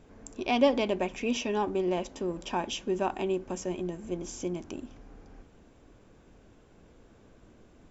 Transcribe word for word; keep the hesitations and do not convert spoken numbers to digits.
He added that the batteries should not be left to charge without any person in the vicinity